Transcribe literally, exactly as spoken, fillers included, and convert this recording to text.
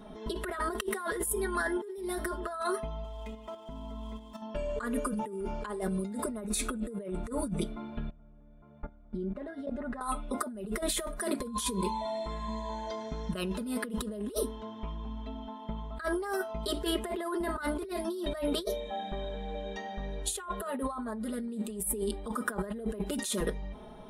ఇప్పుడు అమ్మకి కావలసిన మందులు ఎలాగబ్బా అనుకుంటూ అలా ముందుకు నడుచుకుంటూ వెళ్తూ ఉంది. ఇంతలో ఎదురుగా ఒక మెడికల్ షాప్ కనిపించింది. వెంటనే అక్కడికి వెళ్ళి, అన్నా ఈ పేపర్లో ఉన్న మందులన్నీ ఇవ్వండి. షాప్ వాడు ఆ మందులన్నీ తీసి ఒక కవర్లో పెట్టిచ్చాడు.